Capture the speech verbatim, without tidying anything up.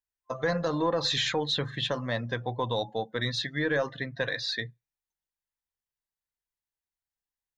La band allora si sciolse ufficialmente poco dopo per inseguire altri interessi.